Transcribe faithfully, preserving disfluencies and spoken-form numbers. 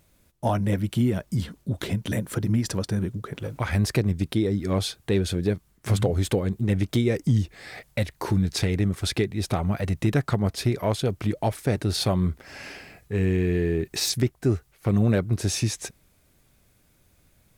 og navigere i ukendt land, for det meste var stadigvæk ukendt land. Og han skal navigere i også, David, så jeg forstår mm. historien, navigere i at kunne tale med forskellige stammer. Er det det, der kommer til også at blive opfattet som øh, svigtet for nogle af dem til sidst?